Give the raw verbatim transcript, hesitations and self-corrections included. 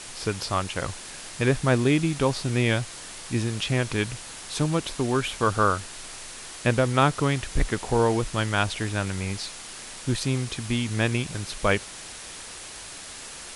said Sancho, and if my lady Dulcinea is enchanted, so much the worse for her, and I'm not going to pick a quarrel with my master's enemies, who seem to be many and spiteful.